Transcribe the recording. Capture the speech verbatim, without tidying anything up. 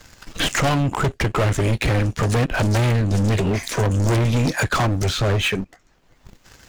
Strong cryptography can prevent a man in the middle from reading a conversation.